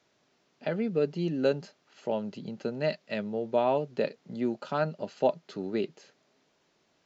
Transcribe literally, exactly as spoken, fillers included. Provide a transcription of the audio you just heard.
everybody learnt from the Internet and mobile that you can't afford to wait